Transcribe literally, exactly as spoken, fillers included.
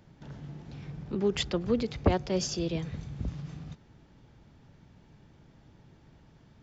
будь что будет пятая серия